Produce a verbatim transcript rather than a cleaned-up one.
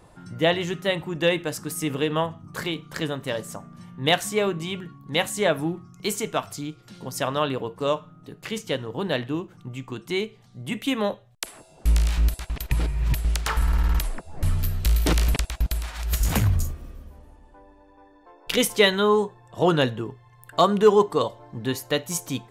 d'aller jeter un coup d'œil parce que c'est vraiment très très intéressant. Merci à Audible, merci à vous, et c'est parti concernant les records de Cristiano Ronaldo du côté du Piémont. Cristiano Ronaldo, homme de record, de statistiques,